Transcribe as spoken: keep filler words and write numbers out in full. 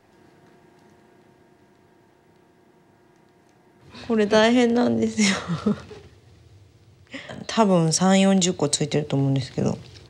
これ大変なんですよ多分さんじゅう、よんじゅっこついてると思うんですけど、